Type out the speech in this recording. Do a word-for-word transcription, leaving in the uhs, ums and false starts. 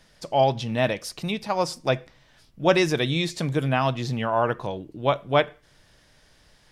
It's all genetics. Can you tell us, like, what is it? You used some good analogies in your article. What, what,